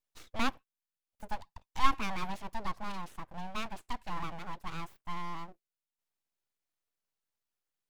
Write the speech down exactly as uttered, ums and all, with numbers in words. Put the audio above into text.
mert értelmezésre tudok nagyon sok mindent, és tök jó lenne, hogyha ezt uh,